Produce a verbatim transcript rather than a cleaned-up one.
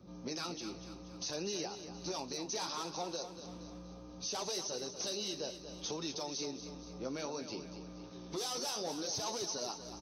民航局成立啊这种廉价航空的消费者的争议的处理中心，有没有问题？不要让我们的消费者啊